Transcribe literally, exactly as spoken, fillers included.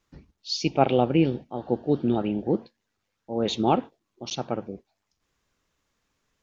Si per l'abril el cucut no ha vingut, o és mort o s'ha perdut.